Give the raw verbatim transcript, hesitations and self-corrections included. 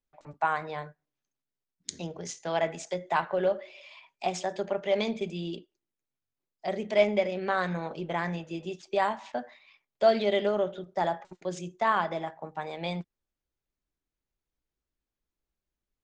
accompagna in quest'ora di spettacolo è stato propriamente di riprendere in mano i brani di Edith Piaf, togliere loro tutta la pomposità dell'accompagnamento